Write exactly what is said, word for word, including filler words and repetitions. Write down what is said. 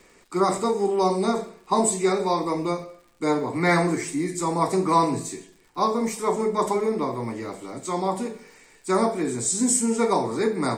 Qıraqda vurulanlar hamısı gəlib Ağdamda bərbaq, məmur işləyir, cəmaatın qanını içir. Ağdam İştiraflı batalyon da Ağdama gəliblər. Cəmaatı, cənab prezident, sizin üstünüzə qalır bu məmur.